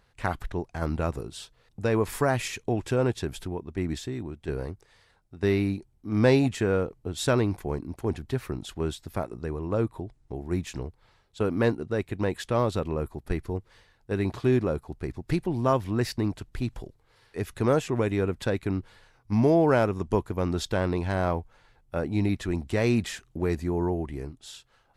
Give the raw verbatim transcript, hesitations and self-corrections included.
Capital and others. They were fresh alternatives to what the B B C was doing. The major selling point and point of difference was the fact that they were local or regional, so it meant that they could make stars out of local people. They'd include local people. People love listening to people. If commercial radio had have taken more out of the book of understanding how uh, you need to engage with your audience,